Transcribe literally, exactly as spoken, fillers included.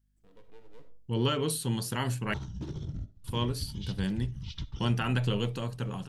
والله بص، هم الصراحه مش مراعين خالص، انت فاهمني. هو انت عندك لو غبت اكتر